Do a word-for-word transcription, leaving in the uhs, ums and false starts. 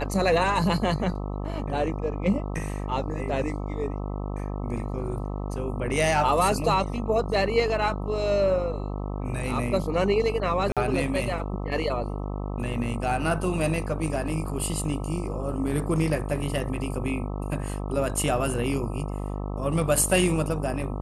अच्छा लगा तारीफ करके, आपने तारीफ की मेरी। बिल्कुल, तो बढ़िया है। आप आवाज तो आपकी बहुत प्यारी है, अगर आप नहीं आपका नहीं सुना नहीं है, लेकिन आवाज तो लगता है कि आपकी प्यारी आवाज है। नहीं नहीं, गाना तो मैंने कभी गाने की कोशिश नहीं की, और मेरे को नहीं लगता कि शायद मेरी कभी मतलब अच्छी आवाज रही होगी, और मैं बजता ही हूँ, मतलब गाने